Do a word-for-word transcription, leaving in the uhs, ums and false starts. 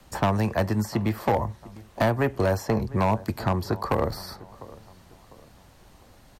Something I didn't see before. Every blessing ignored becomes a curse.